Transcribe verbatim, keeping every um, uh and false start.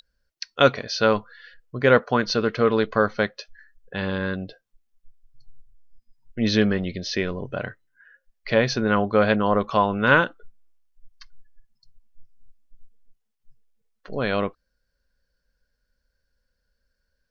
Okay, so we'll get our points so they're totally perfect, and when you zoom in you can see it a little better. Okay, so then I will go ahead and auto column that. Boy, auto